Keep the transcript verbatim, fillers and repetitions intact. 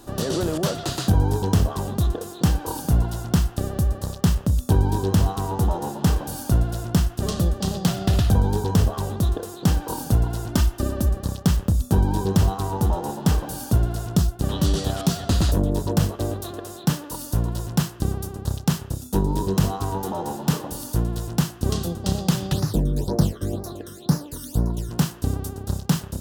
It really works.